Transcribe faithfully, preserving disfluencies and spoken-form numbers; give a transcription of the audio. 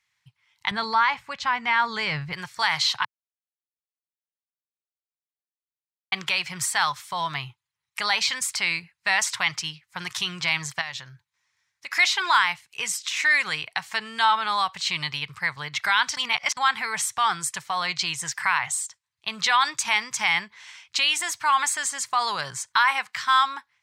And the life which I now live in the flesh, I and gave himself for me. Galatians two, verse twenty from the King James Version. The Christian life is truly a phenomenal opportunity and privilege granted to one who responds to follow Jesus Christ. In John ten ten, Jesus promises his followers, I have come